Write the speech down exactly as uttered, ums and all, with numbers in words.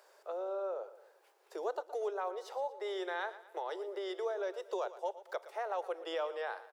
เออถือว่าตระกูลเรานี่โชคดีนะหมอยินดีด้วยเลยที่ตรวจพบกับแค่เราคนเดียวเนี่ย